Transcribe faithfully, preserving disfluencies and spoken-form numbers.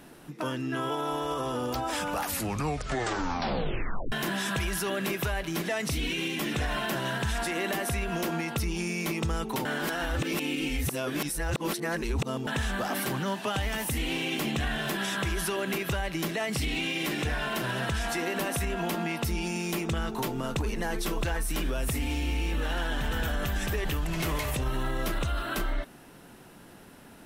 But no, bafuna bizonivadila njila jela simumitima konami zawisa koshane kwama bafuna payazina bizonivadila njila jela simumitima koma kwena choka sibaziba they don't know.